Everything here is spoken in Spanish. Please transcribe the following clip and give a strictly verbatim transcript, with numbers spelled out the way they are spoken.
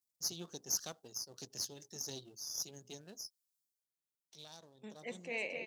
sencillo que te escapes o que te sueltes de ellos, ¿sí me entiendes? Claro, entrando es que